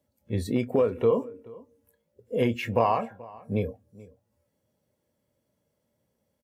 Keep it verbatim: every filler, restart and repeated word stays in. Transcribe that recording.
is equal to h bar nu.